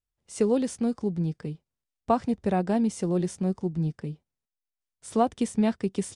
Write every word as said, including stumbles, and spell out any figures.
Село лесной клубникой. Пахнет пирогами село лесной клубникой. Сладкий с мягкой кислинкой.